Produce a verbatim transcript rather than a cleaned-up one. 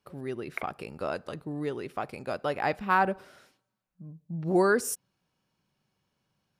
really fucking good. Like really fucking good. Like I've had worse